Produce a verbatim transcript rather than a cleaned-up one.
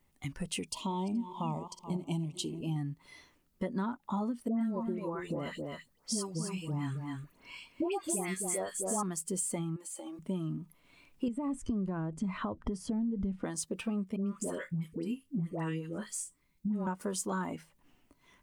and put your time, heart, and energy in. But not all of them will be worth it. Sway them. Yes, the psalmist is saying the same thing. He's asking God to help discern the difference between things that are empty and valueless and what offers life.